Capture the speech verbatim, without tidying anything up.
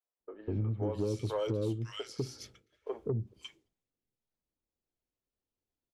Wie hieß das Wort? Surprise. Und